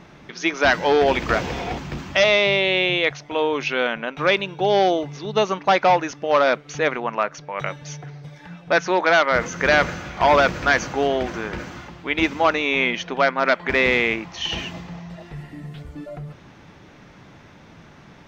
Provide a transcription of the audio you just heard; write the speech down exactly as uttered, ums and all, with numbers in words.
If zigzag, oh, holy crap. Hey, explosion and raining golds. Who doesn't like all these power-ups? Everyone likes power-ups. Let's go grab us, grab all that nice gold. We need money to buy more upgrades.